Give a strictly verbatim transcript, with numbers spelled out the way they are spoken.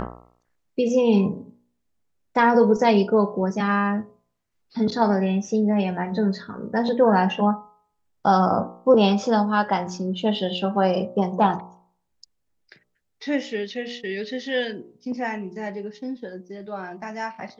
毕竟大家都不在一个国家，很少的联系应该也蛮正常的。但是对我来说，呃，不联系的话，感情确实是会变淡。确实确实，尤其是听起来你在这个升学的阶段，大家还是